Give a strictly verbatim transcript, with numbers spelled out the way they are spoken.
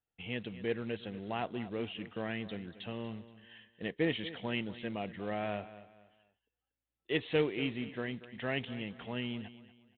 a hint of bitterness and lightly roasted grains on your tongue, and it finishes clean and semi-dry. It's so easy drink, drinking and clean.